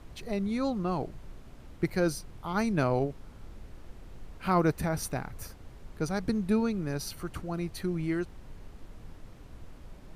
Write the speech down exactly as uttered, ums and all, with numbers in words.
and you'll know, because I know how to test that, because I've been doing this for twenty-two years.